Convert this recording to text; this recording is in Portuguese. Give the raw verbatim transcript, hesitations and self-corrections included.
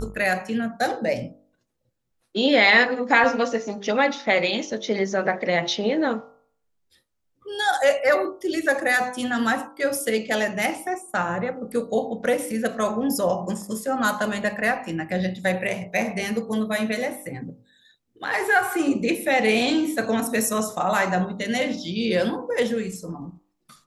creatina também. E é, no caso, você sentiu uma diferença utilizando a creatina? Não, eu utilizo a creatina mais porque eu sei que ela é necessária, porque o corpo precisa para alguns órgãos funcionar também da creatina, que a gente vai pre- perdendo quando vai envelhecendo. Mas assim, diferença, como as pessoas falam, ai, dá muita energia, eu não vejo isso, não.